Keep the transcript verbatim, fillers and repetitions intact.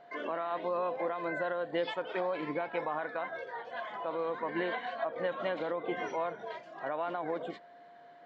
और आप पूरा मंजर देख सकते हो ईदगाह के बाहर का। तब पब्लिक अपने अपने घरों की ओर रवाना हो चुकी